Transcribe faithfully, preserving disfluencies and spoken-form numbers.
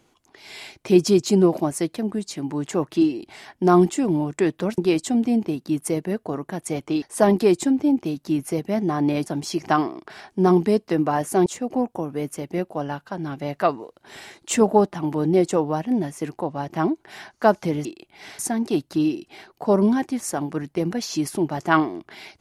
대지 진호 관세 경구 전부 조기 낭주ngo 르도르게 좀된 대기 제배 고르카제디 상계 좀된 대기 제배 나네 점식당 낭배 뜸바상 초고 골베 제배 골라카 나베가 초고 당보 내조 와른 나슬 고바당 갑테리 상계기 코롱아티 상부르 템바 시송바당